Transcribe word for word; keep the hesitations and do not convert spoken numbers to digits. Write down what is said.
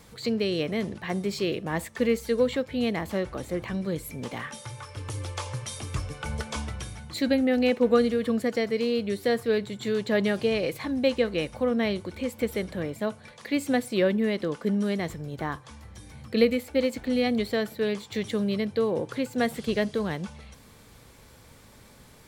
복싱데이에는 반드시 마스크를 쓰고 쇼핑에 나설 것을 당부했습니다. 수백 명의 보건의료 종사자들이 뉴사우스웨일즈주 전역의 삼백여 개 코로나십구 테스트 센터에서 크리스마스 연휴에도 근무에 나섭니다. 글래디스 페리즈 클리안 뉴사우스웨일즈 주 총리는 또 크리스마스 기간 동안